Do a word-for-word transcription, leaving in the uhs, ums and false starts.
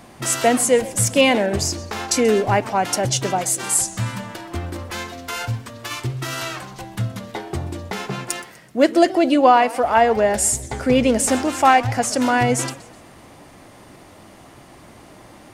expensive scanners to iPod Touch devices. With Liquid U I for iOS, creating a simplified, customized